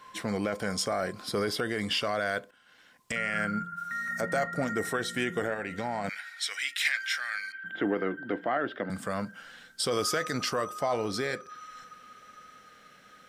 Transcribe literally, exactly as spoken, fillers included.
from the left-hand side. So they start getting shot at, and at that point, the first vehicle had already gone, so he can't turn to where the, the fire is coming from. So the second truck follows it,